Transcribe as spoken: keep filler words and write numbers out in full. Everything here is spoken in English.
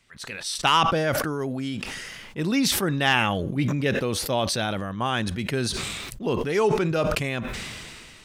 It's going to stop after a week. At least for now, we can get those thoughts out of our minds because, look, they opened up camp